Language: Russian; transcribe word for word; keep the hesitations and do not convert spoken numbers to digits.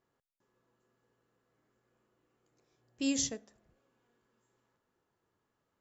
пишет